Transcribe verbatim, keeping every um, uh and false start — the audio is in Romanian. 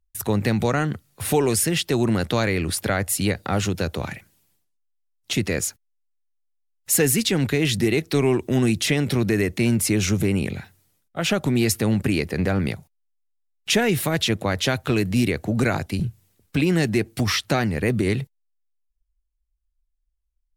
contemporan folosește următoarea ilustrație ajutătoare. Citez. Să zicem că ești directorul unui centru de detenție juvenilă, așa cum este un prieten de-al meu. Ce ai face cu acea clădire cu gratii, plină de puștani rebeli,